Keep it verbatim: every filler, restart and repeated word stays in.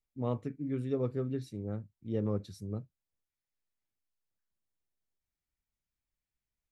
Mantıklı gözüyle bakabilirsin ya yeme açısından.